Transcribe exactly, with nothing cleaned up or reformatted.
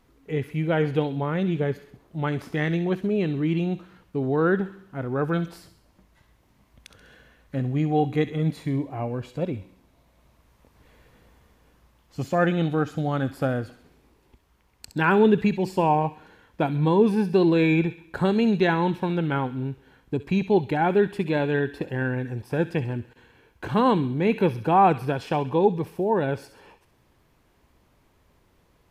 If you guys don't mind, you guys mind standing with me and reading the word out of reverence, and we will get into our study. So starting in verse one, it says, "Now when the people saw that Moses delayed coming down from the mountain, the people gathered together to Aaron and said to him, 'Come, make us gods that shall go before us.